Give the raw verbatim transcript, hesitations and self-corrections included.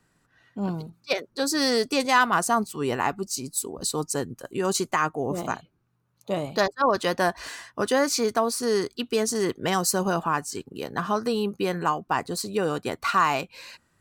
嗯，店就是店家马上煮也来不及煮，说真的，尤其大锅饭。对 对, 对，所以我觉得我觉得其实都是一边是没有社会化经验，然后另一边老板就是又有点太